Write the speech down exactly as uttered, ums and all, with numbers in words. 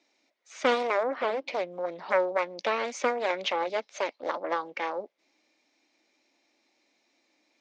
細佬喺屯門浩運街收養咗一隻流浪狗